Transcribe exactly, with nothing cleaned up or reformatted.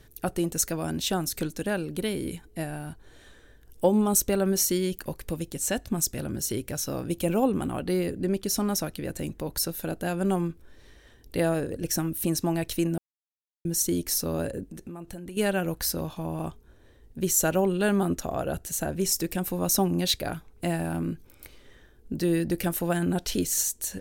Att det inte ska vara en könskulturell grej. Eh, om man spelar musik och på vilket sätt man spelar musik. Alltså vilken roll man har. Det är, det är mycket sådana saker vi har tänkt på också. För att även om det liksom finns många kvinnor i musik så man tenderar också att ha vissa roller man tar. Att så här, visst, du kan få vara sångerska. Eh, du, du kan få vara en artist.